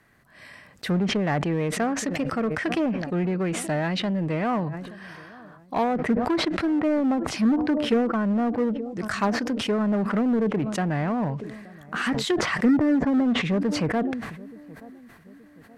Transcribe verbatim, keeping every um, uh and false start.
조리실 라디오에서 스피커로 크게 울리고 있어요 하셨는데요. 어, 듣고 싶은데 막 제목도 기억 안 나고 가수도 기억 안 나고 그런 노래들 있잖아요. 아주 작은 단서만 주셔도 제가